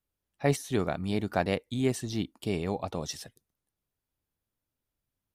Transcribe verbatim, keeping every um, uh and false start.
排出量が見える化で イーエスジー 経営を後押しする